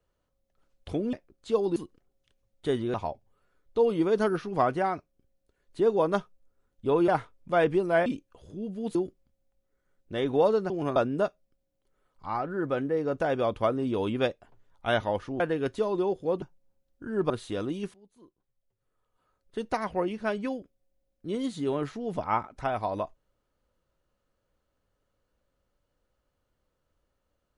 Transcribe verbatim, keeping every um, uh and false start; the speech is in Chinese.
同教的字，这几个好，都以为他是书法家呢。结果呢，有一啊外宾来历，胡不自由，哪国的呢？送上本的啊，日本这个代表团里有一位爱好书，在这个交流活动，日本写了一幅字。这大伙儿一看，哟，您喜欢书法，太好了。